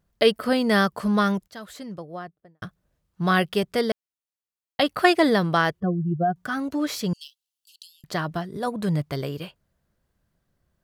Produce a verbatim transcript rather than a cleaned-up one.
ꯑꯩꯈꯣꯏꯅ ꯈꯨꯃꯥꯡ ꯆꯥꯎꯁꯤꯟꯕ ꯋꯥꯠꯄꯅ ꯃꯥꯔꯀꯦꯠꯇ ꯂꯩꯔꯤꯕ ꯑꯩꯈꯣꯏꯒ ꯂꯥꯝꯕ ꯇꯧꯔꯤꯕ ꯀꯥꯡꯕꯨꯁꯤꯡꯅ ꯈꯨꯗꯣꯡꯆꯥꯕ ꯂꯧꯗꯨꯅꯇ ꯂꯩꯔꯦ ꯫